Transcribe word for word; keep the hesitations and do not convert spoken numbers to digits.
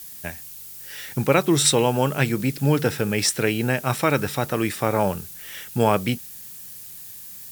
Împăratul Solomon a iubit multe femei străine afară de fata lui Faraon, Moabit,